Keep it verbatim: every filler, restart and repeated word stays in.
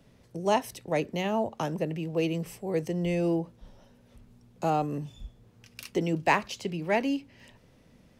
left right now. I'm going to be waiting for the new, um, the new batch to be ready.